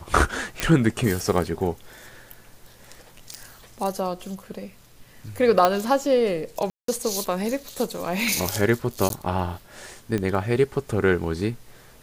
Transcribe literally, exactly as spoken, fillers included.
이런 느낌이었어가지고. 맞아, 좀 그래. 그리고 나는 사실 어벤져스보단 해리포터 좋아해. 어, 해리포터. 아, 근데 내가 해리포터를 뭐지?